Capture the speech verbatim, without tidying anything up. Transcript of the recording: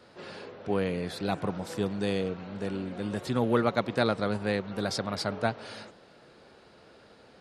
pues la promoción de, del, del destino Huelva Capital a través de, de la Semana Santa